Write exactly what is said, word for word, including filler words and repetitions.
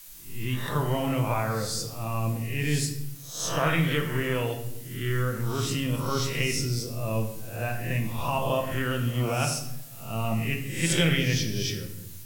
the coronavirus. Um, it is starting to get real here, and we're seeing the first cases of that thing pop up here in the U S Um, it, it's going to be an issue this year.